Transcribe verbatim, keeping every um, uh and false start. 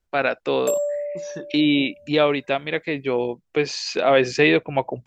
para todo. Sí. Y, y ahorita mira que yo pues a veces he ido como a,